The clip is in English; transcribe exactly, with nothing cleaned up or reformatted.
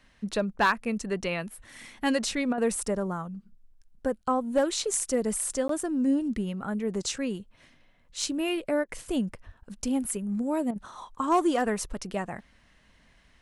jumped back into the dance, and the tree mother stood alone. But although she stood as still as a moonbeam under the tree, she made Eric think of dancing more than all the others put together.